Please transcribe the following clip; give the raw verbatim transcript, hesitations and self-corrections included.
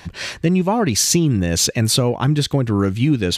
then you've already seen this, and so I'm just going to review this